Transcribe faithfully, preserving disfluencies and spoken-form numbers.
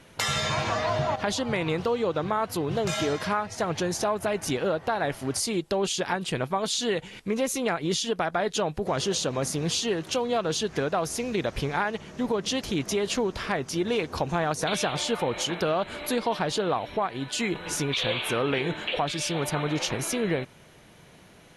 还是每年都有的妈祖嫩格卡，象征消灾解厄、带来福气，都是安全的方式。民间信仰仪式百百种，不管是什么形式，重要的是得到心里的平安。如果肢体接触太激烈，恐怕要想想是否值得。最后还是老话一句：心诚则灵。华视新闻参谋记陈信仁。